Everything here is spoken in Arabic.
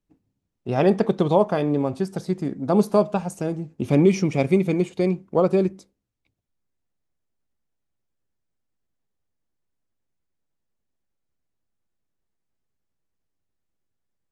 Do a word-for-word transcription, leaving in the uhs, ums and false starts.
يعني انت كنت متوقع ان مانشستر سيتي ده مستوى بتاعها السنه دي يفنشوا مش عارفين يفنشوا تاني ولا تالت؟